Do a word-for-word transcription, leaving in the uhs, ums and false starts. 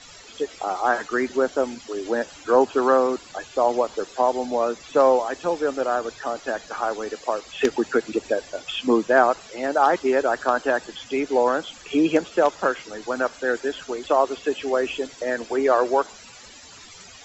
Uh, I agreed with them. We went, drove the road. I saw what their problem was. So I told them that I would contact the highway department, see if we couldn't get that uh, smoothed out. And I did. I contacted Steve Lawrence. He himself personally went up there this week, saw the situation, and we are working